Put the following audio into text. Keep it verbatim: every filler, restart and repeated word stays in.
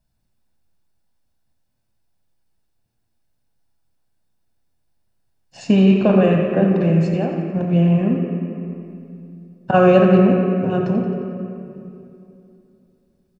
Sí, correcto, en Grecia. Muy bien. A ver, dime, una tú.